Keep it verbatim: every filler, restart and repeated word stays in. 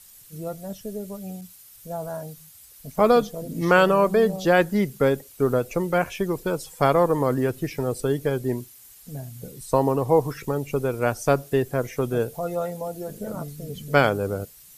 زیاد نشده با این روند؟ حالا منابع جدید باید دولت، چون بخشی گفته از فرار مالیاتی شناسایی کردیم، سامانه ها هوشمند شده، رصد بهتر شده، پایه‌های مالیاتی هم افزایش پیدا. بله بله